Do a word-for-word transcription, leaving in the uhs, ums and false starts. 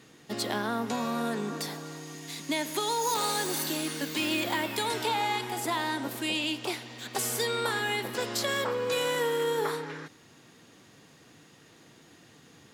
I want. Never want to escape a beat. I don't care, cause I'm a freak. I see my reflection in you.